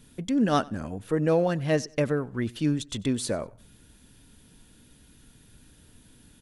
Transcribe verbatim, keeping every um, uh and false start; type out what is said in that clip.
I do not know, for no one has ever refused to do so.